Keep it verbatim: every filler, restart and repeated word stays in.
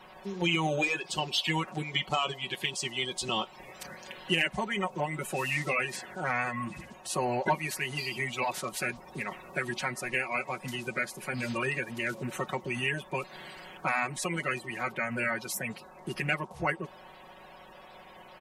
were you aware that Tom Stewart wouldn't be part of your defensive unit tonight? Yeah, probably not long before you guys. Um, so obviously he's a huge loss. I've said, you know, every chance I get, I, I think he's the best defender in the league. I think he has been for a couple of years. But um, some of the guys we have down there, I just think you can never quite